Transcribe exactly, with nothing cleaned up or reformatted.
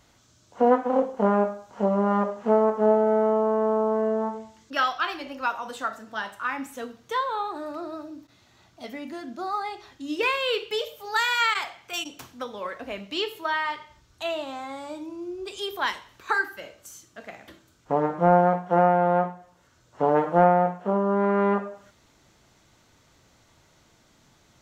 Y'all, I didn't even think about all the sharps and flats. I'm so dumb. Every good boy, yay, B flat. Thank the Lord. Okay, B flat and E flat. Perfect. Okay.